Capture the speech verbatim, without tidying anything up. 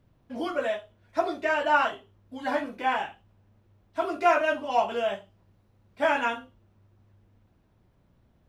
มึงพูดไปเลยถ้ามึงแก้ได้กูจะให้มึงแก้ถ้ามึงแก้ไม่ได้มึงออกไปเลยแค่นั้น